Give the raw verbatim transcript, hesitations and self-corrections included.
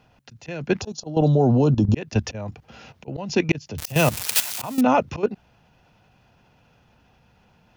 to temp. It takes a little more wood to get to temp, but once it gets to temp, I'm not putting